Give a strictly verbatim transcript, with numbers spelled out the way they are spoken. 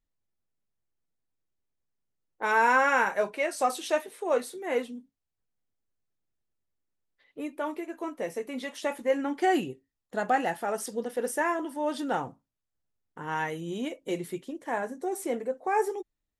Ah, é o quê? Só se o chefe for, isso mesmo. Então, o que que acontece? Aí tem dia que o chefe dele não quer ir trabalhar. Fala segunda-feira assim, ah, eu não vou hoje não. Aí ele fica em casa. Então, assim, amiga, quase não.